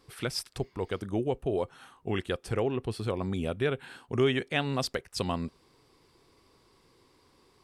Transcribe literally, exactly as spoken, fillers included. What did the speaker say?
flest topplock att gå på olika troll på sociala medier. Och då är ju en aspekt som man